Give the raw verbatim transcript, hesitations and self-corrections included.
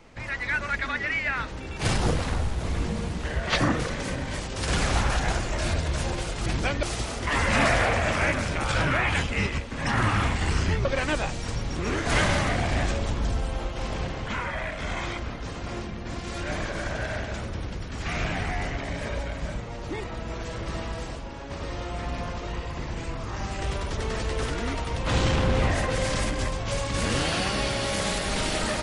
¡Ha llegado la caballería! ¡Venga! ¡Ven aquí! ¡Tengo granada!